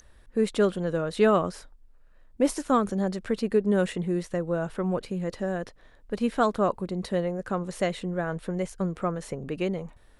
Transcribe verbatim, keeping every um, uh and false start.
Whose children are those? Yours? Mister Thornton had a pretty good notion whose they were from what he had heard, but he felt awkward in turning the conversation round from this unpromising beginning.